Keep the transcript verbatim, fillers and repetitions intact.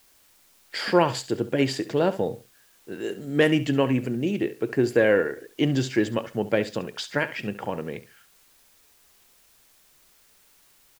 trust at a basic level. Many do not even need it because their industry is much more based on extraction economy.